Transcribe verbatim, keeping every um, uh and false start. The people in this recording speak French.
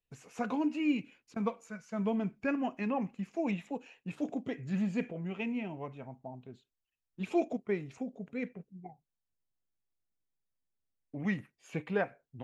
Ça, ça grandit. C'est un, do- c'est- c'est un domaine tellement énorme qu'il faut, il faut, il faut couper, diviser pour mieux régner, on va dire, en parenthèse. Il faut couper, il faut couper pour pouvoir. Oui, c'est clair.